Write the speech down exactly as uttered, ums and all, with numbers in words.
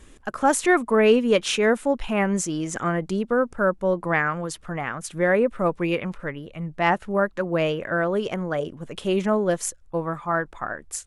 A cluster of grave yet cheerful pansies on a deeper purple ground was pronounced very appropriate and pretty, and Beth worked away early and late with occasional lifts over hard parts.